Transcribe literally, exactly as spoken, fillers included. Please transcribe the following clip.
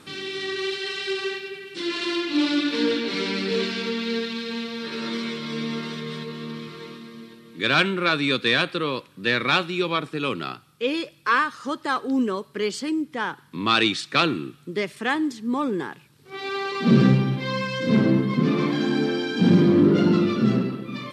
Gran radioteatro de Radio Barcelona. E A J uno presenta Mariscal, de Franz Molnar.